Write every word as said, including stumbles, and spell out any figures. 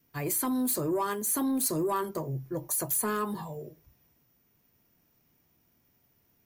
喺深水灣深水灣道六十三號